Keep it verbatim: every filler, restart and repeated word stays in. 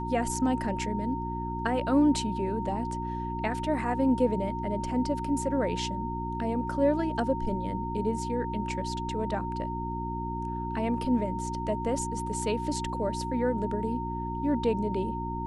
Yes, my countrymen, I own to you that, after having given it an attentive consideration, I am clearly of opinion it is your interest to adopt it. I am convinced that this is the safest course for your liberty, your dignity,